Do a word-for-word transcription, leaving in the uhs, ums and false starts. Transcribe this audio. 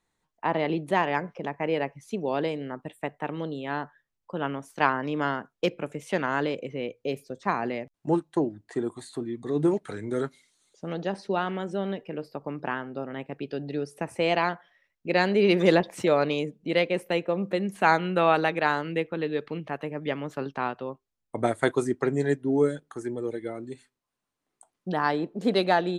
a realizzare anche la carriera che si vuole in una perfetta armonia con la nostra anima e professionale e, e sociale. Molto utile questo libro, lo devo prendere. Sono già su Amazon che lo sto comprando, non hai capito Drew? Stasera grandi rivelazioni, direi che stai compensando alla grande con le due puntate che abbiamo saltato. Vabbè, fai così, prendine due, così me lo regali. Dai, ti regali